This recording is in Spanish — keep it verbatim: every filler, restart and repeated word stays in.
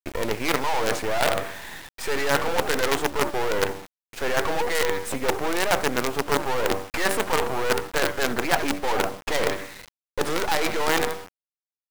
elegir, ¿no? O desear, sería como tener un superpoder. Sería como que si yo pudiera tener un superpoder, ¿qué superpoder te tendría y por qué? Entonces ahí yo en,